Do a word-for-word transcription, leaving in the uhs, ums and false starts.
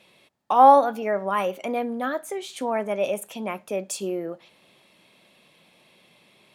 all of your life, and I'm not so sure that it is connected to